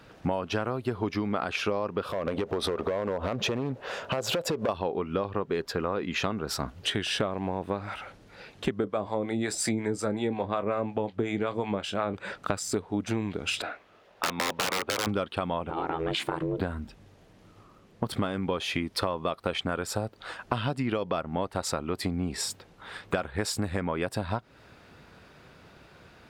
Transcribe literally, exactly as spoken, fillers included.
ماجرای هجوم اشرار به خانه بزرگان و همچنین حضرت بهاءالله را به اطلاع ایشان رساند. چه شرم‌آور که به بهانه سینه زنی محرم با بیرق و مشعل قصد هجوم داشتند. اما برادرم در کمال آرامش فرمودند مطمئن باشید تا وقتش نرسد احدی را بر ما تسلطی نیست. در حصن حمایت حق